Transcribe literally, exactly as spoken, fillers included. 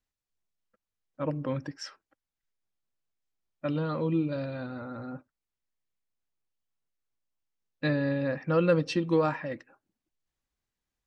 يا رب ما تكسب. خلينا نقول آه، آه، احنا قلنا بتشيل جواها حاجة.